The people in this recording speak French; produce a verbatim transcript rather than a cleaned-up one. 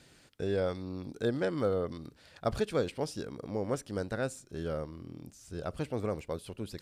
Et, euh, et même, euh, après, tu vois, je pense, moi, moi, ce qui m'intéresse, et, euh, c'est, après, je pense, voilà, moi, je parle surtout, c'est